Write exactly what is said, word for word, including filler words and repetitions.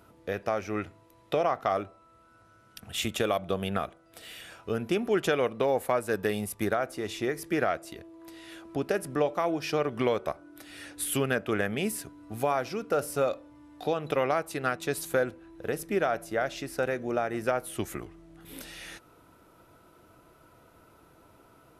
etajul toracal și cel abdominal. În timpul celor două faze de inspirație și expirație, puteți bloca ușor glota. Sunetul emis vă ajută să controlați în acest fel respirația și să regularizați suflul.